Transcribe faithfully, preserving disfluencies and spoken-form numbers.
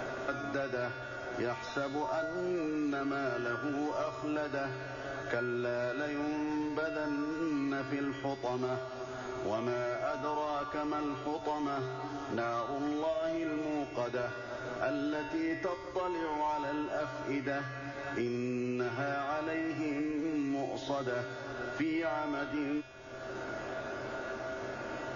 مدده يحسب أن ماله أخلده كلا لينبذن في الحطمة وما أدراك ما الحطمة نار الله الموقدة التي تطلع على الأفئدة إنها عليهم مؤصدة في عمد